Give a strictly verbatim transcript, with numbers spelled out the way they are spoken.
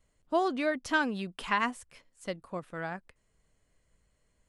"Hold your tongue, you cask," said Courfeyrac.